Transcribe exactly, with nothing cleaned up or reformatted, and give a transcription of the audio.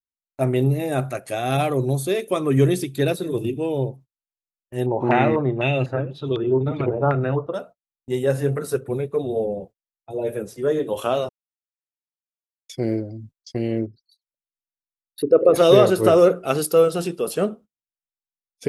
también eh, atacar o no sé, cuando yo ni siquiera se lo digo enojado ni nada, ¿sabes? Se lo digo de una manera neutra y ella siempre se pone como a la defensiva y enojada. Sí, sí, ¿Sí te ha pasado? ¿Has sí, pues estado, has estado en esa situación?